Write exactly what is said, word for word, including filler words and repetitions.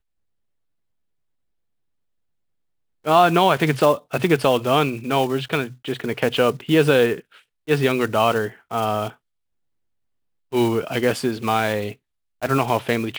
Uh, no, I think it's all. I think it's all done. No, we're just gonna just gonna catch up. He has a he has a younger daughter. Uh, who I guess is my. I don't know how family